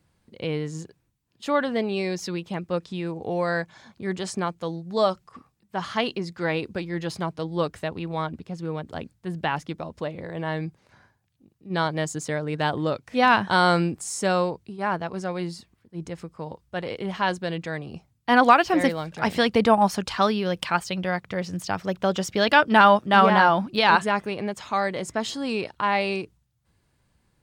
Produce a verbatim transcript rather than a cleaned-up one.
is shorter than you, so we can't book you, or you're just not the look. The height is great, but you're just not the look that we want because we want like this basketball player, and I'm not necessarily that look. Yeah. Um. So yeah, that was always really difficult, but it, it has been a journey. And a lot of times I, I feel like they don't also tell you, like casting directors and stuff. Like they'll just be like, oh, no, no, yeah, no. Yeah, exactly. And that's hard, especially I